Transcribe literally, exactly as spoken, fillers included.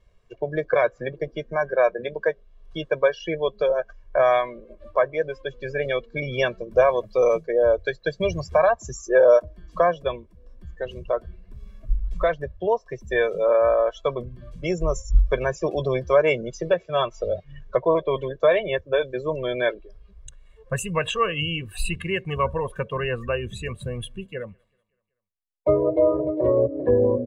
публикации, либо какие-то награды, либо какие-то большие вот э, э, победы с точки зрения вот клиентов, да, вот, э, то есть, то есть нужно стараться э, в каждом, скажем так, в каждой плоскости, э, чтобы бизнес приносил удовлетворение, не всегда финансовое, какое-то удовлетворение, это дает безумную энергию. Спасибо большое. И секретный вопрос, который я задаю всем своим спикерам.